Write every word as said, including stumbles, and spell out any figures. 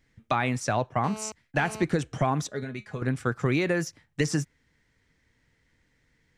buy and sell prompts. That's because prompts are going to be coded for creatives. This is